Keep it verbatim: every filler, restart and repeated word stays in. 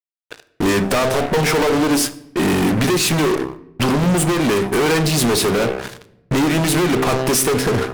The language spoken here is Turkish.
E, daha tatmamış olabiliriz. E, bir de şimdi durumumuz belli. Öğrenciyiz mesela. Değerimiz belli. Patatesten